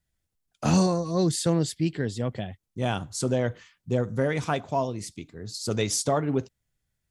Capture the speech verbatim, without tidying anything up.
Oh, oh, Sonos speakers. Okay. Yeah. So they're, they're very high quality speakers. So they started with